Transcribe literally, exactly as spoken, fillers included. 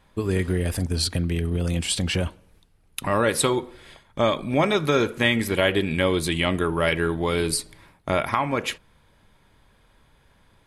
Absolutely agree. I think this is going to be a really interesting show. All right. So uh, one of the things that I didn't know as a younger writer was uh, how much